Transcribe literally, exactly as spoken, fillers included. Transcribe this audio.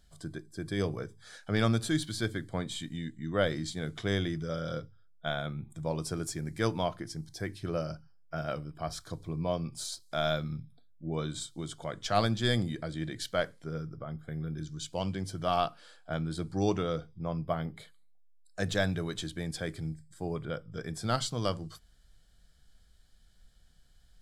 to to deal with. I mean, on the two specific points you you, you raised, you know, clearly the um, the volatility in the gilt markets in particular uh, over the past couple of months um, was was quite challenging. As you'd expect, the the Bank of England is responding to that. Um, there's a broader non-bank agenda which is being taken forward at the international level.